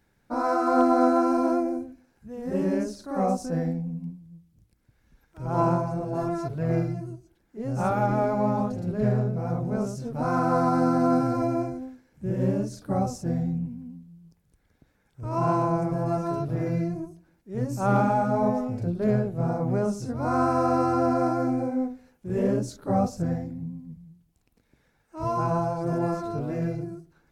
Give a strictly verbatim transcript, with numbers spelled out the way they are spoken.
Ah, this crossing. I want to live. Yes, I want to live. I will survive this crossing. I want to live. Yes, I want to live. I will survive this crossing. I want to live.